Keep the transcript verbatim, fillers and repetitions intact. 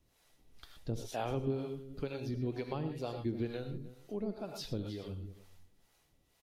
Das Erbe können sie nur gemeinsam gewinnen oder ganz verlieren.